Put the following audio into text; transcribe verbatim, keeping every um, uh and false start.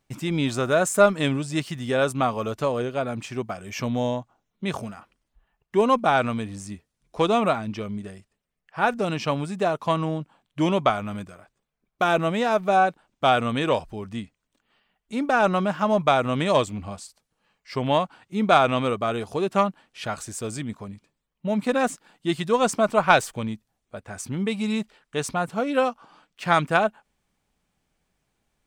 مهدی میرزاده هستم. امروز یکی دیگر از مقالات آقای قلمچی رو برای شما میخونم. دو نوع برنامه ریزی کدام را انجام میدهید؟ هر دانش آموزی در کانون دو نوع برنامه دارد. برنامه اول برنامه راهبردی. این برنامه همان برنامه آزمون هاست. شما این برنامه را برای خودتان شخصی سازی میکنید. ممکن است یکی دو قسمت را حذف کنید و تصمیم بگیرید قسمت هایی را کمتر